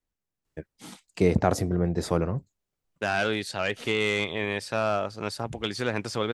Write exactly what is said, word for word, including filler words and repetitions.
que estar simplemente solo, ¿no? Claro, y sabes que en esas, en esas apocalipsis la gente se vuelve